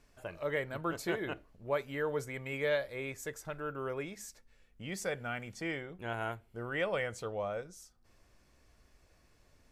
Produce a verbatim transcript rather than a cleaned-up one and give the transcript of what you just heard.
Okay, number two. What year was the Amiga A six hundred released? You said ninety-two. Uh-huh. The real answer was